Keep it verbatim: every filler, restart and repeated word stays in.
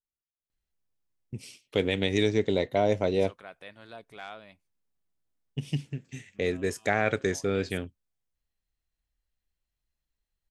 Pues déjeme decirle que le acaba de fallar. Sócrates no es la clave. Es No, Descartes, ¿cómo que es? socio.